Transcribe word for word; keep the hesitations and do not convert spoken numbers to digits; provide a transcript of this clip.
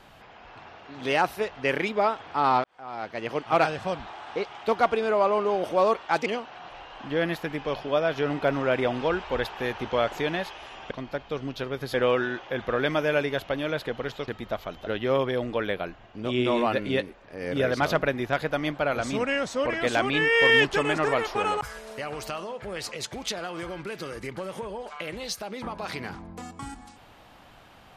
le hace, derriba a, a Callejón. Ahora, a Callejón. Eh, toca primero balón, luego jugador. Atiño. Yo en este tipo de jugadas, yo nunca anularía un gol por este tipo de acciones. Contactos muchas veces, pero el, el problema de la Liga Española es que por esto se pita falta. Pero yo veo un gol legal. No, y, no lo han, y, eh, y además aprendizaje tamén para Lamine, porque Lamine por mucho menos va al suelo. ¿Te ha gustado? Pues escucha el audio completo de Tiempo de Juego en esta misma página.